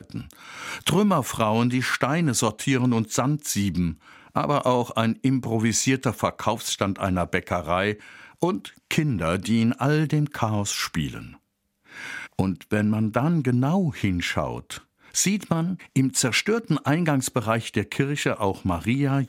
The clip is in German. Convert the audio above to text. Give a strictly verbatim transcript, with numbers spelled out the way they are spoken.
Trümmerfrauen, die Steine sortieren und Sand sieben, aber auch ein improvisierter Verkaufsstand einer Bäckerei und Kinder, die in all dem Chaos spielen. Und wenn man dann genau hinschaut, sieht man im zerstörten Eingangsbereich der Kirche auch Maria,